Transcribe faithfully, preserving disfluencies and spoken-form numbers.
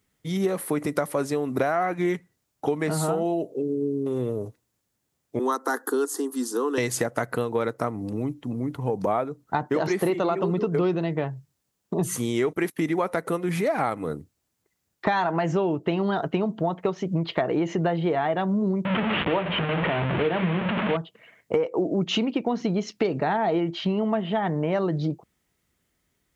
Ia, foi tentar fazer um drag, começou uhum. um, um atacante sem visão, né? Esse atacante agora tá muito, muito roubado. A, eu as tretas lá estão muito doidas, né, cara? Sim, eu preferi o atacante do G A, mano. Cara, mas oh, tem, uma, tem um ponto que é o seguinte, cara. Esse da G A era muito forte, né, cara? Era muito forte. É, o, o time que conseguisse pegar, ele tinha uma janela de